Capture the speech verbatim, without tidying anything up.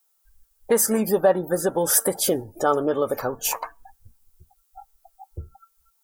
This leaves a very visible stitching down the middle of the couch.